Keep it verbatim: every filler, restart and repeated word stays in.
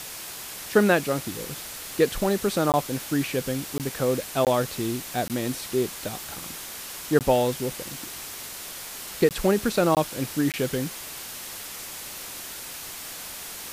Trim that junk of yours. Get twenty percent off and free shipping with the code L R T at manscaped dot com. Your balls will thank you. Get twenty percent off and free shipping